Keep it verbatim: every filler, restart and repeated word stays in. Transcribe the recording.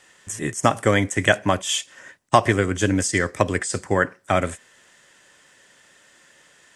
It's not going to get much popular legitimacy or public support out of